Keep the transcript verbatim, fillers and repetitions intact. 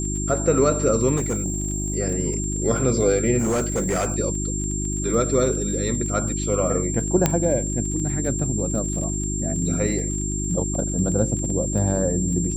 حتى الوقت اظن كان يعني واحنا صغيرين الوقت كان بيعدي ابطأ. دلوقتي وقت الايام بتعدي بسرعة ك- قوي. كانت كل حاجه كانت كل حاجه بتاخد وقتها بصراحه دي يعني. حقيقة. لو المدرسه بتاخد وقتها، اللي